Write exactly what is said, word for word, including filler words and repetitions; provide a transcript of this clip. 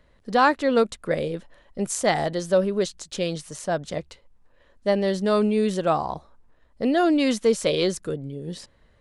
The doctor looked grave, and said, as though he wished to change the subject, "Then there's no news at all. And no news, they say, is good news."